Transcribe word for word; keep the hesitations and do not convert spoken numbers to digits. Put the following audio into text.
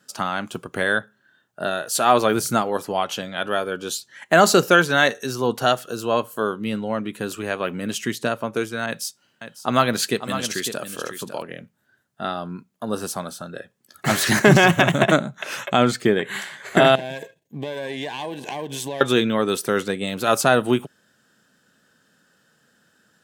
time to prepare. Uh, so I was like, this is not worth watching. I'd rather just... And also Thursday night is a little tough as well for me and Lauren because we have like ministry stuff on Thursday nights. I'm not going to skip I'm ministry skip stuff ministry for a football stuff. game. Um, unless it's on a Sunday. I'm just kidding. I'm just kidding. Uh, but uh, yeah, I would I would just largely ignore those Thursday games outside of week